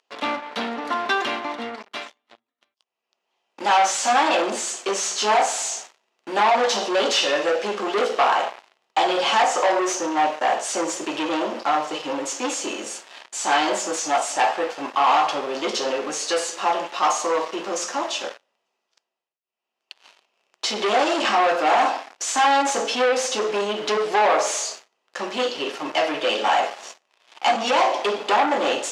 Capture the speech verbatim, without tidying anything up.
Now, science is just knowledge of nature that people live by, and it has always been like that since the beginning of the human species. Science was not separate from art or religion. It was just part and parcel of people's culture. Today, however, science appears to be divorced completely from everyday life, and yet it dominates